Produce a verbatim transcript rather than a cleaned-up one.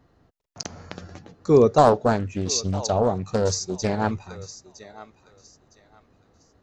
各道观举行早晚课时间安排